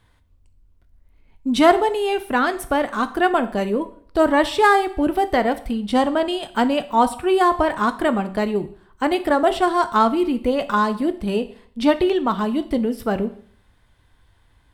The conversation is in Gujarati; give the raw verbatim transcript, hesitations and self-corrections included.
જર્મનીએ ફ્રાન્સ પર આક્રમણ કર્યું તો રશિયાએ પૂર્વ તરફથી જર્મની અને ઑસ્ટ્રિયા પર આક્રમણ કર્યું અને ક્રમશઃ આવી રીતે આ યુદ્ધે જટિલ મહાયુદ્ધનું સ્વરૂપ